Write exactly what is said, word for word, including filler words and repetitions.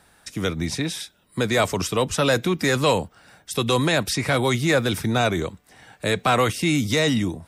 τις κυβερνήσεις με διάφορους τρόπους, αλλά ετούτη εδώ, στον τομέα ψυχαγωγία, δελφινάριο, ε, παροχή γέλιου